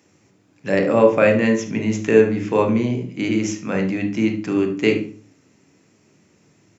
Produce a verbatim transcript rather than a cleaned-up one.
like all Finance Minister before me it is my duty to take